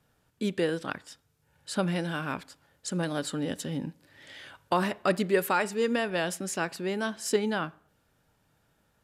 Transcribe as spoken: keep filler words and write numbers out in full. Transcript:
i badedragt, som han har haft, som han returnerer til hende. Og, og de bliver faktisk ved med at være sådan en slags venner senere.